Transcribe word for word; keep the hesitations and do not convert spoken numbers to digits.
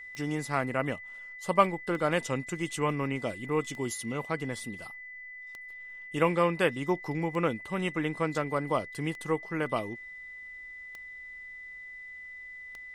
중인 사안이라며 서방국들 간의 전투기 지원 논의가 이루어지고 있음을 확인했습니다. 이런 가운데 미국 국무부는 토니 블링컨 장관과 드미트로 쿨레바